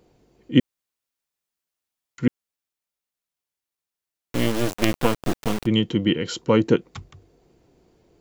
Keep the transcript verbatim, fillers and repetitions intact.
uses data to continue to be exploited.